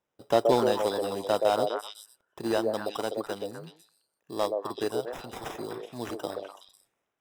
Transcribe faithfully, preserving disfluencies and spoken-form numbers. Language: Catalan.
L'estàtua uneix a la realitat àrab, triant democràticament la propera sensació musical.